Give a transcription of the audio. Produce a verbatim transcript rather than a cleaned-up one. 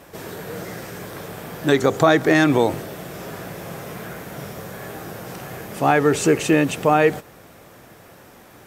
Make a pipe anvil. Five or six inch pipe.